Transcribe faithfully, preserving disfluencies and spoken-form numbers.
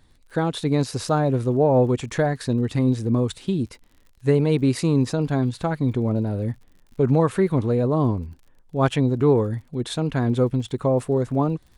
Crouched against the side of the wall which attracts and retains the most heat, they may be seen sometimes talking to one another, but more frequently alone, watching the door, which sometimes opens to call forth one